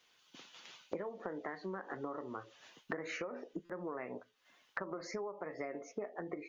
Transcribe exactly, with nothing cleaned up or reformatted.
Era un fantasma enorme, greixós i tremolenc, que amb la seua presència entristeixia.